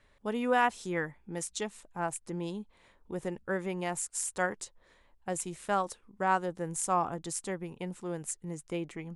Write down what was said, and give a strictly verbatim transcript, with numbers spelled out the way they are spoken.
"What are you at here, Mischief?" asked Demi, with an Irving-esque start, as he felt rather than saw a disturbing influence in his daydream.